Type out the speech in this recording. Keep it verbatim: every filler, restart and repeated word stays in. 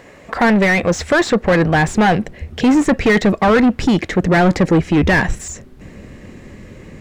Omicron variant was first reported last month, cases appear to have already peaked with relatively few deaths.